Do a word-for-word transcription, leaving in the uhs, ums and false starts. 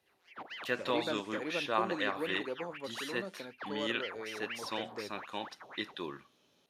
quatorze تقريبا rue تقريبا Charles كل الأجوان اللي Hervé, جابوها في برشلونة dix-sept كانت من بره mille sept cent cinquante Étaules.